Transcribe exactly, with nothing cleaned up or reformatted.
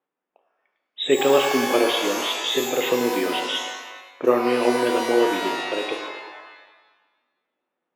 Sé que les comparacions sempre són odioses, però n'hi ha una de molt evident per aquest punt.